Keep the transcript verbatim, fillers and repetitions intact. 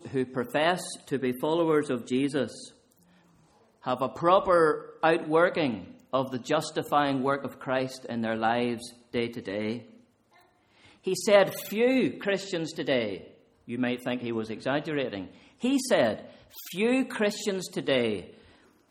who profess to be followers of Jesus have a proper outworking of the justifying work of Christ in their lives day to day. He said few Christians today, you might think he was exaggerating, he said few Christians today